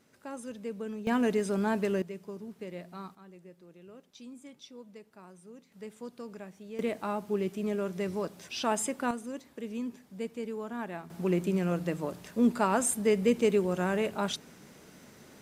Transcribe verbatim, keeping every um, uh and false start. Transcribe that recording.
Cazuri de bănuială rezonabilă de corupere a alegătorilor, cincizeci și opt de cazuri de fotografiere a buletinelor de vot, șase cazuri privind deteriorarea buletinelor de vot, un caz de deteriorare a